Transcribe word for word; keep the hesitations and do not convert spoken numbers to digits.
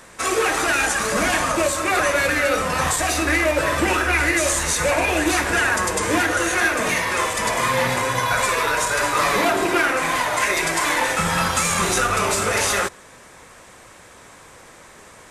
left side, left the spur that is. Session heel, pull it out heel. The whole left side, left the matter. Left the matter. Hey, jumping on spaceship.